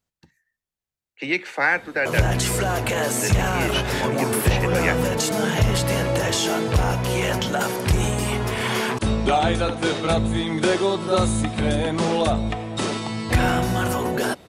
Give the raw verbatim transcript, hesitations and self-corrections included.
که یک فرد رو در دست Daj da te pratim gde god da si krenula